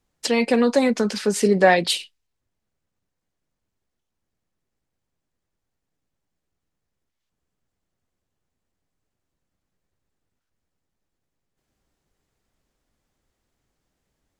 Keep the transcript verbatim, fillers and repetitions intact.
Estranho que eu não tenho tanta facilidade.